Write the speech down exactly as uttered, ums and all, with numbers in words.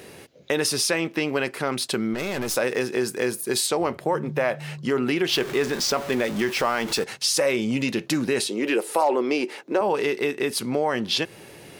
And it's the same thing when it comes to man. It's, it's, it's, it's so important that your leadership isn't something that you're trying to say, you need to do this and you need to follow me. No, it, it, it's more in general.